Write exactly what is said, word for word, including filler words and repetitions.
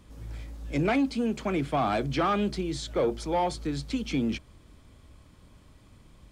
In nineteen twenty-five, John T. Scopes lost his teaching